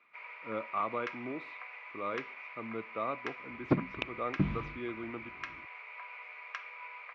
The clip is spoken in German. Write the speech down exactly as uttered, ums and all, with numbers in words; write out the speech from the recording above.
äh, arbeiten muss. Vielleicht haben wir da doch ein bisschen zu verdanken, dass wir so jemand wie